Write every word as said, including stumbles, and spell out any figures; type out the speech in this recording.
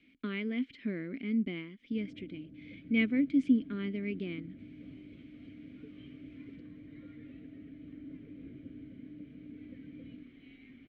I left her and Beth yesterday, never to see either again.